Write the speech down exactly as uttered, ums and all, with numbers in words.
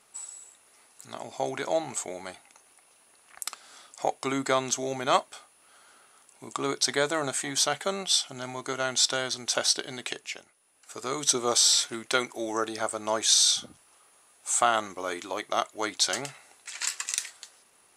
and that will hold it on for me. Hot glue gun's warming up. We'll glue it together in a few seconds and then we'll go downstairs and test it in the kitchen. For those of us who don't already have a nice fan blade like that waiting,